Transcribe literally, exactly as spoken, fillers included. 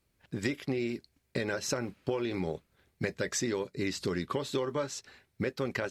δείχνει ένα σαν πόλεμο μεταξύ ο ιστορικός Ζόρμπας με τον